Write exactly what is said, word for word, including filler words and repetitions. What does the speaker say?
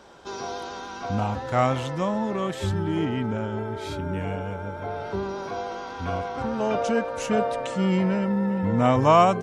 Na każdą roślinę śnieg, na kloczek przed kinem, na lat